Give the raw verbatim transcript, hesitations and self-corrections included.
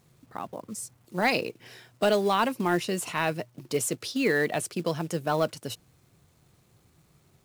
problems. Right. But a lot of marshes have disappeared as people have developed the